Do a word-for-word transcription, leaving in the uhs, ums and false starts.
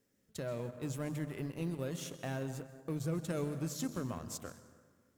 is rendered in English as Ozoto the Super Monster.